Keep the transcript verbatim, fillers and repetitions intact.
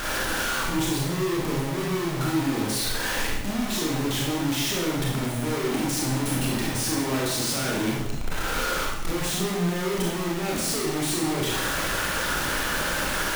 which is made up of many ingredients, each of which may be shown to be very insignificant in civilized society. Personally, marriage will not save you so much